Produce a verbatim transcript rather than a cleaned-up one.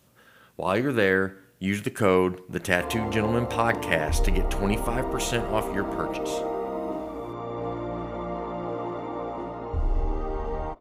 While you're there, use the code The Tattooed Gentleman Podcast to get twenty-five percent off your purchase.